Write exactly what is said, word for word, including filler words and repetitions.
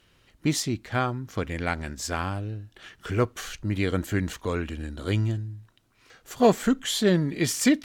bis sie kam vor den langen Saal, klopft mit ihren fünf goldenen Ringen. »Frau Füchsin, ist's Sie